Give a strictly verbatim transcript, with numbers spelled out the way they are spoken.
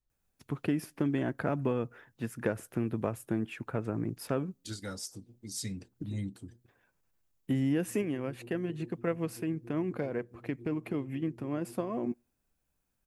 Porque isso também acaba desgastando bastante o casamento, sabe? Desgasta, sim, muito. E assim, eu acho que a minha dica pra você então, cara, é porque pelo que eu vi, então é só